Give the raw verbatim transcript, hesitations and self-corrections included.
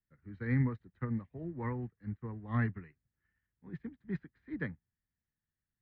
whose aim was to turn the whole world into a library. Well, he seems to be succeeding.